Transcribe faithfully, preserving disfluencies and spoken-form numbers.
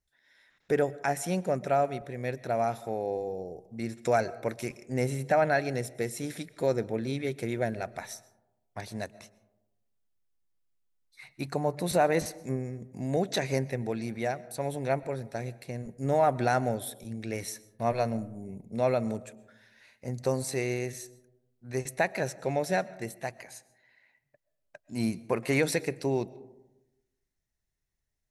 Pero así he encontrado mi primer trabajo virtual, porque necesitaban a alguien específico de Bolivia y que viva en La Paz. Imagínate. Y como tú sabes, mm, mucha gente en Bolivia, somos un gran porcentaje que no hablamos inglés, no hablan, un- no hablan mucho. Entonces, destacas, como sea, destacas. Y porque yo sé que tú,